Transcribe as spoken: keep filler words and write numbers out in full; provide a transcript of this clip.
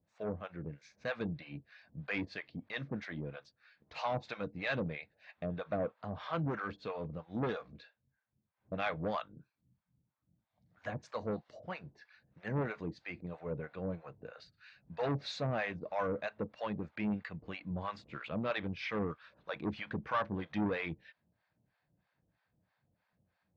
four hundred seventy basic infantry units, tossed them at the enemy, and about a hundred or so of them lived, and I won. That's the whole point, narratively speaking, of where they're going with this. Both sides are at the point of being complete monsters. I'm not even sure, like, if you could properly do a